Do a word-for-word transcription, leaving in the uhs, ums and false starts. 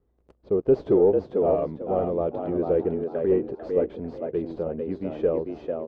So with this tool, um, what I'm allowed to do is I can create selections based on U V shell,